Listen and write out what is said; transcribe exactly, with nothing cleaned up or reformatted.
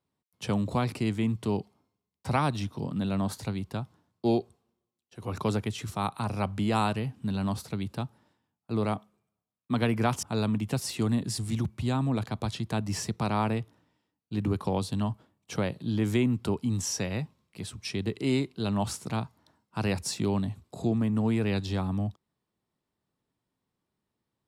C'è un qualche evento tragico nella nostra vita o c'è qualcosa che ci fa arrabbiare nella nostra vita, allora magari grazie alla meditazione sviluppiamo la capacità di separare le due cose, no? Cioè l'evento in sé che succede e la nostra reazione, come noi reagiamo